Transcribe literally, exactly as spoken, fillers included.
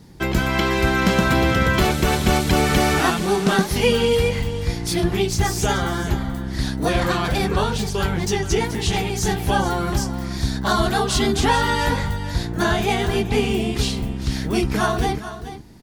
I'm on my feet to reach the sun, where our emotions blur into different shapes and forms. On Ocean Drive, Miami Beach, we call it